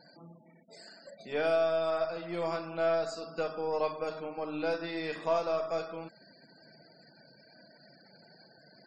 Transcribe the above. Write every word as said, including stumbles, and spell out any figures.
يا أيها الناس اتقوا ربكم الذي خلقكم